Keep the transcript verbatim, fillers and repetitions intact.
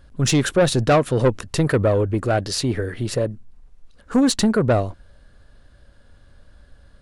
When she expressed a doubtful hope that Tinker Bell would be glad to see her, he said, "Who is Tinker Bell?"